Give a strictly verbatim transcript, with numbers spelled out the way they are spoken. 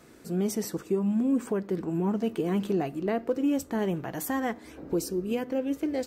meses surgió muy fuerte el rumor de que Ángela Aguilar podría estar embarazada, pues subía a través de las